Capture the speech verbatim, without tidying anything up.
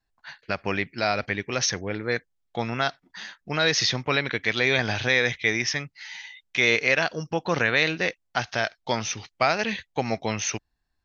La, poli- la, la película se vuelve con una, una decisión polémica que he leído en las redes que dicen que era un poco rebelde hasta con sus padres como con su